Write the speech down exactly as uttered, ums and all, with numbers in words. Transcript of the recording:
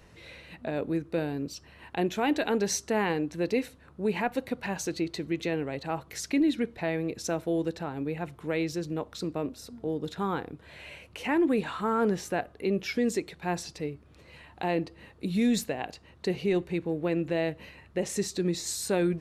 uh, with burns, and trying to understand that if we have the capacity to regenerate, our skin is repairing itself all the time, we have grazes, knocks and bumps all the time, can we harness that intrinsic capacity and use that to heal people when their their system is so